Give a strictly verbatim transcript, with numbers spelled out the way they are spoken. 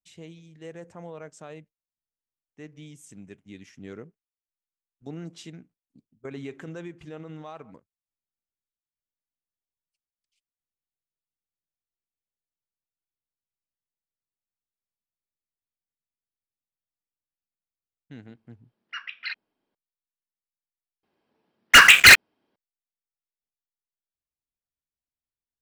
şeylere tam olarak sahip de değilsindir diye düşünüyorum. Bunun için böyle yakında bir planın var mı? Hı hı hı.